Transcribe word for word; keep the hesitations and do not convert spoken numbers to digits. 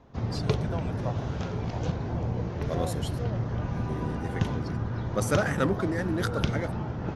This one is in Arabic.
نسيب كده ونطلع كلنا يوم مع بعض. خلاص قشطة، دي دي فكرة لذيذة. بس لأ إحنا ممكن يعني نخطف حاجة